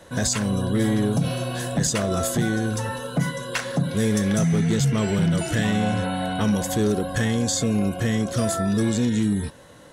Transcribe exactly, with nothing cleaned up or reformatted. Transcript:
That's on the real, that's all I feel. Leaning up against my window pane, I'ma feel the pain soon. Pain comes from losing you.